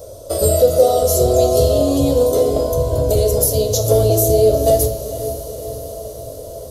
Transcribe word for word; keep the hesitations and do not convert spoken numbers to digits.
Eu posso, menino, mesmo sem te conhecer, eu peço